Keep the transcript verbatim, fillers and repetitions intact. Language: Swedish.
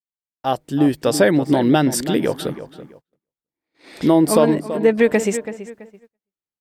att luta sig mot någon mänsklig också. Någon som... Det brukar sist...